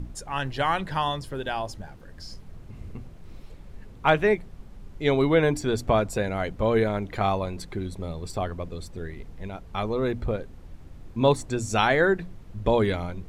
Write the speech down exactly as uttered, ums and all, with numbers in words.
on John Collins for the Dallas Mavericks? I think, you know, we went into this pod saying, all right, Bojan, Collins, Kuzma, let's talk about those three. And I, I literally put most desired Bojan,